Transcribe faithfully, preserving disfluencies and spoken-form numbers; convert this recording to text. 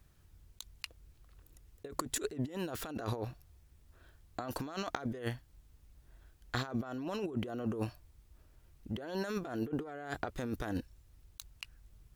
Akutu ebien na fa da hɔ. Ankoma no aber. Ahabanmon wɔ dua no do. Dua no nam ban dodow ara apempan.